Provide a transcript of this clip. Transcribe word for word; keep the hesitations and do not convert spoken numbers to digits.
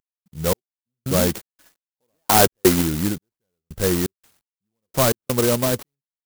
Nope. Mm-hmm. Like, I pay you. You didn't pay you. Fight somebody on my team.